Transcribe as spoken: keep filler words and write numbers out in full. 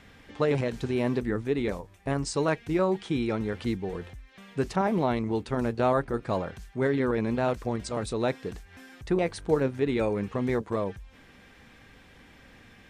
Play ahead to the end of your video and select the O key on your keyboard. The timeline will turn a darker color where your in and out points are selected. To export a video in Premiere Pro,